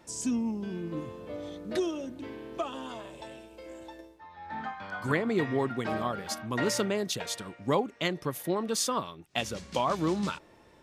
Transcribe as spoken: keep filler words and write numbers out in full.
soon. Goodbye. Grammy Award-winning artist Melissa Manchester wrote and performed a song as a barroom mouse.